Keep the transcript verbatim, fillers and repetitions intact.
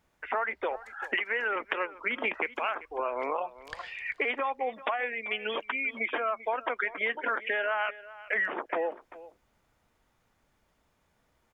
Di solito li vedo tranquilli che pascolano, no? E dopo un paio di minuti mi sono accorto che dietro c'era il lupo.